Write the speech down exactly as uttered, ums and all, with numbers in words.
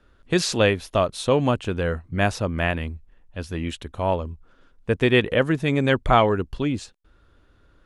His slaves thought so much of their Massa Manning, as they used to call him, that they did everything in their power to please